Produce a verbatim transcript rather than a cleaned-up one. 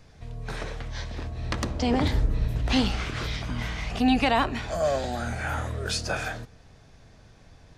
Damon? Hey, can you get up? Oh my God, where's Steph?